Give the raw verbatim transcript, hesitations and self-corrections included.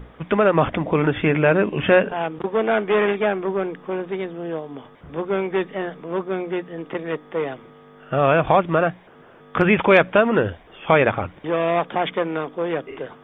Muhtemelen Mahtum Kulu'nun şiirleri o'sha bugun ham berilgan, bugun ko'rdingiz bu yo'qmi? Bugungi bugungi internetda ham. Ha, hozir mana qizingiz qo'yapti buni, shoiraxon. Yo'q, Toshkentdan qo'yapti.